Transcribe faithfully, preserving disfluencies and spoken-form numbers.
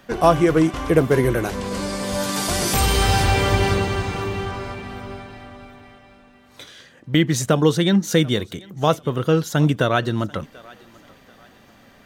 ஆகியவை இடம்பெறுகின்றன. பிபிசி தமிழோசையின் செய்தி அறிக்கை வாசிப்பவர்கள் சங்கீதா ராஜன் மற்றும்